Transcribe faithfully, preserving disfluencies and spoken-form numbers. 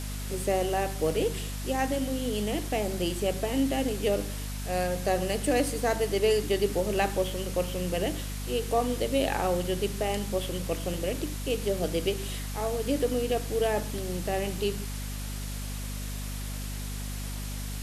मिसाइला परे इहादे मुई इने पैन देइछे पैनटा निजर तारमाने चॉइस हिसाब से देबे जदि बहला पसंद करसन बेले टी कम देबे आउ जदि पैन पसंद करसन बेले टिके जह देबे आउ जेहेतु मुई पूरा तार टिप